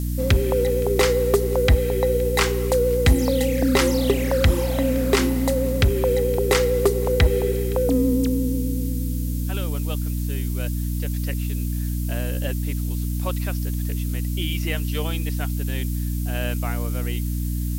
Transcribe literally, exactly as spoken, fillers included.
Hello and welcome to uh, Debt Protection uh, at People's podcast, Debt Protection Made Easy. I'm joined this afternoon uh, by our very